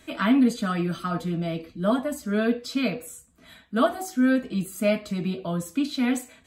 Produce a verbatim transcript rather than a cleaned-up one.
I'm going to show you how to make lotus root chips. Lotus root is said to be auspicious